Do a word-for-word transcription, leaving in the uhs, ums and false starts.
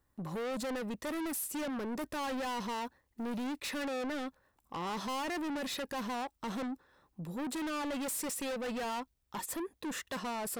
भोजनवितरणस्य मन्दतायाः निरीक्षणेन आहारविमर्शकः अहं भोजनालयस्य सेवया असन्तुष्टः आसम्।